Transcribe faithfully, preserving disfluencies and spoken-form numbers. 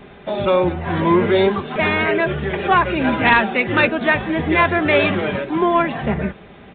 So moving. Fan-fucking-tastic. Michael Jackson has never made more sense.